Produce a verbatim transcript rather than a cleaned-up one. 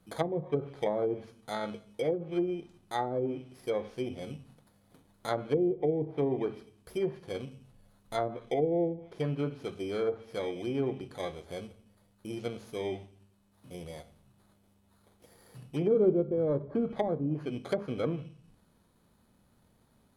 cometh with clouds, and every eye shall see him, and they also which pierced him, and all kindreds of the earth shall wail because of him. Even so, amen. We know that there are two parties in Christendom